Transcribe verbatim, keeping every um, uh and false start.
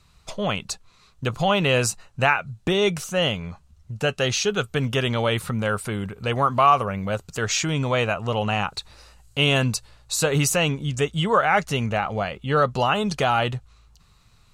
point. The point is that big thing that they should have been getting away from their food, they weren't bothering with, but they're shooing away that little gnat. And so he's saying that you are acting that way. You're a blind guide